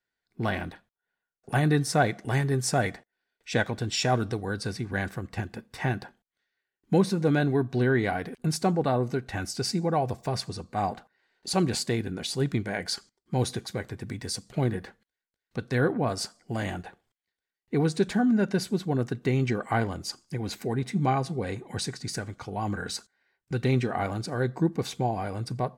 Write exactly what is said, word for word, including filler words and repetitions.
Land. Land in sight, land in sight. Shackleton shouted the words as he ran from tent to tent. Most of the men were bleary-eyed and stumbled out of their tents to see what all the fuss was about. Some just stayed in their sleeping bags. Most expected to be disappointed. But there it was, land. It was determined that this was one of the Danger Islands. It was forty-two miles away, or sixty-seven kilometers. The Danger Islands are a group of small islands about